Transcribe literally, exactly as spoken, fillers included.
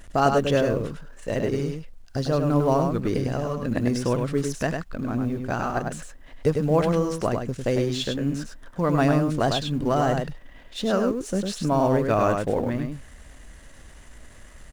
Father Jove, said he, I shall no longer be held in any sort of respect among you gods, if mortals like the Phaeacians, who are my own flesh and blood, show such small regard for me.